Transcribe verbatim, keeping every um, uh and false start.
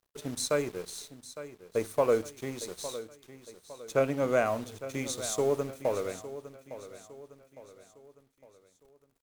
him say this. They followed Jesus. Turning around, Jesus saw them following.